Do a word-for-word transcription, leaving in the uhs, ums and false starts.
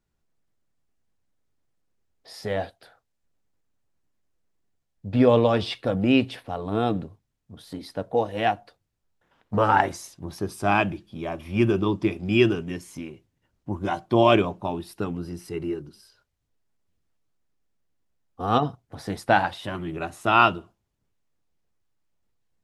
certo? Biologicamente falando, você está correto. Mas você sabe que a vida não termina nesse purgatório ao qual estamos inseridos. Hã? Você está achando engraçado?